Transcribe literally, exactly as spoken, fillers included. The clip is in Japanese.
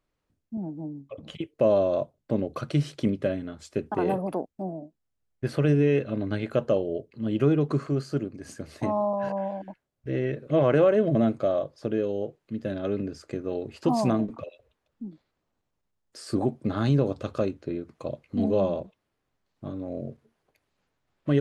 うんうん。キーパーとの駆け引きみたいなのしてあ、なるて、ほど。うん。で、それで、あの、投げ方を、まあ、いろいろ工夫するんですよあね。あ、で、まあ、我々もなんか、それを、みたいなのあるんですけど、一つなはい。んか、うん。すごく難易度が高いというか、のが、うん。あの、まあ、